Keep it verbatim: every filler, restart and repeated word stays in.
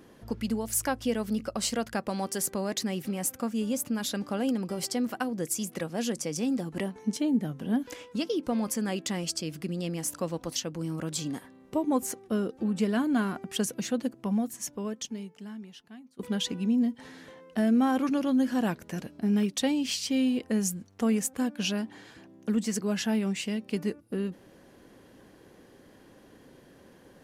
Kupidłowska, kierownik Ośrodka Pomocy Społecznej w Miastkowie, jest naszym kolejnym gościem w audycji Zdrowe Życie. Dzień dobry. Dzień dobry. Jakiej pomocy najczęściej w gminie Miastkowo potrzebują rodziny? Pomoc y, udzielana przez Ośrodek Pomocy Społecznej dla mieszkańców naszej gminy y, ma różnorodny charakter. Najczęściej y, to jest tak, że ludzie zgłaszają się, kiedy y,